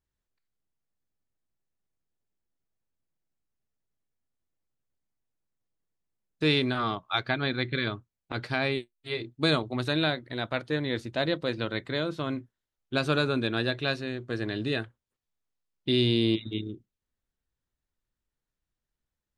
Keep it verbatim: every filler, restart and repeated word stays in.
Sí, no, acá no hay recreo. Acá hay, eh, bueno, como está en la, en la parte universitaria, pues los recreos son las horas donde no haya clase, pues en el día. Y,